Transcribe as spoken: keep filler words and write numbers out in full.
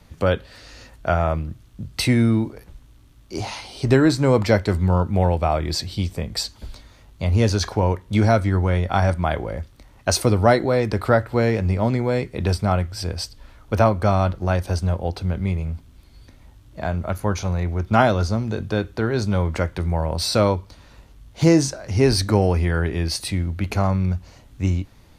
But um, to there is no objective moral values, he thinks. And he has this quote, "You have your way, I have my way. As for the right way, the correct way, and the only way, it does not exist. Without God, life has no ultimate meaning." And unfortunately, with nihilism, that, that there is no objective morals. So his his goal here is to become the